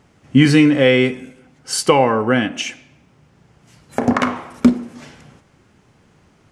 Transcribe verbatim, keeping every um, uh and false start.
using a star wrench.